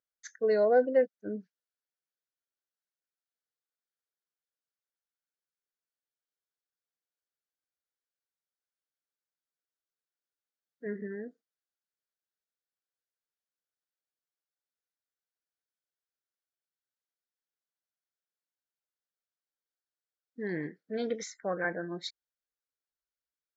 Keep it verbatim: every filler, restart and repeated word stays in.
Sıkılıyor olabilirsin. Hı hı. Hımm. Ne gibi sporlardan hoş